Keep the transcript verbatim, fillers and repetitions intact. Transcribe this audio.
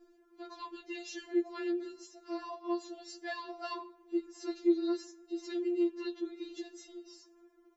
Obligation requirements are also spelled out in circulars disseminated to agencies.